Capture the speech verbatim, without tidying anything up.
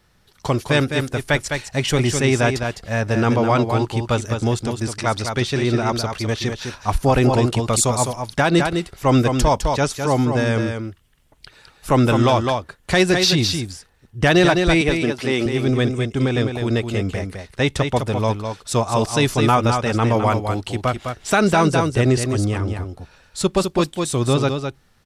confirm if the facts actually say that uh, the number one goalkeepers at most of these clubs, especially in the AMSA Premiership, are foreign goalkeepers. So I've done it from the top, just from the from the log. Kaizer Chiefs. Daniel Akpeyi has been playing even when Itumeleng Khune came back. They top of the log. So I'll say for now that's their number one goalkeeper. Sundowns of Dennis Onyango. SuperSport. So those are